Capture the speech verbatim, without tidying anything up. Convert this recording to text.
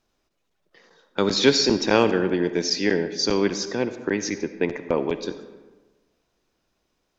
I was just in town earlier this year, so it is kind of crazy to think about what to